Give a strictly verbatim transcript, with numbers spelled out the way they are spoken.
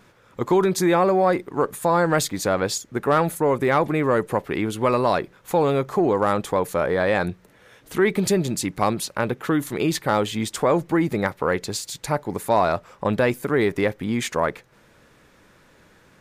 According to the Isle of Wight Fire and Rescue Service, the ground floor of the Albany Road property was well alight, following a call around twelve thirty a m. Three contingency pumps and a crew from East Cowes used twelve breathing apparatus to tackle the fire on day three of the F B U strike.